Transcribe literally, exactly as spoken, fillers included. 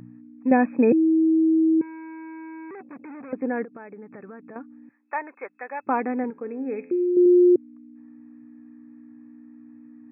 నా స్నేహితుడు నాడు పాడిన తర్వాత తాను చెత్తగా పాడాననుకుని ఏడ్చి